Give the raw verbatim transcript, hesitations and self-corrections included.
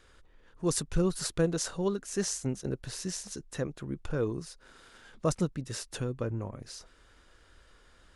who was supposed to spend his whole existence in a persistent attempt to repose, must not be disturbed by noise.